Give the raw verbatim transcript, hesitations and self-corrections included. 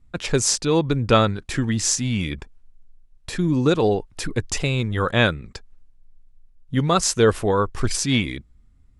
Much has still been done to recede, too little to attain your end. You must therefore proceed.